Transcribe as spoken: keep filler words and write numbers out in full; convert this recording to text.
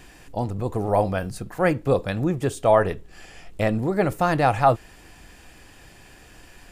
on the book of Romans. A great book, and we've just started. And we're going to find out how